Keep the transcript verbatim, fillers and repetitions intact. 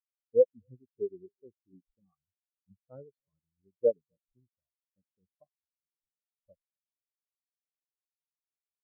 Yet he hesitated at first to reply, and Cyrus Harding regretted that Pencroft had so thoughtfully questioned him.